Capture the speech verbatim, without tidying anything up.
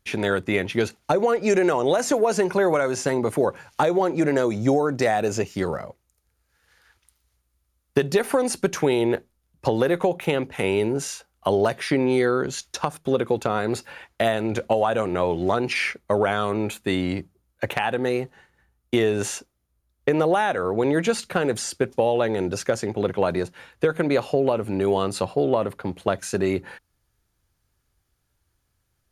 there at the end. She goes, I want you to know, unless it wasn't clear what I was saying before, I want you to know your dad is a hero. The difference between political campaigns, election years, tough political times, and, oh, I don't know, lunch around the academy is in the latter, when you're just kind of spitballing and discussing political ideas, there can be a whole lot of nuance, a whole lot of complexity.